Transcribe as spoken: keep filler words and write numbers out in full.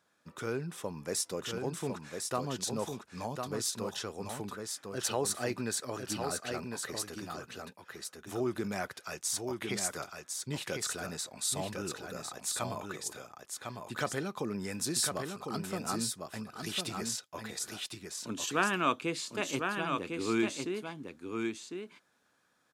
Köln vom Westdeutschen Köln Rundfunk, vom Westdeutschen damals Rundfunk, noch Nordwestdeutscher Rundfunk, Nordwestdeutscher als hauseigenes Originalklangorchester gegründet. Wohlgemerkt als Orchester, als nicht als kleines Ensemble nicht als kleines oder als Kammerorchester. Als Kammerorchester. Die Capella Coloniensis war von Anfang an ein richtiges Orchester. Und zwar ein Orchester etwa in der Größe